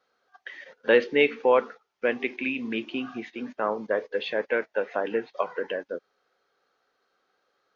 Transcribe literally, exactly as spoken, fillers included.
The snake fought frantically, making hissing sounds that shattered the silence of the desert.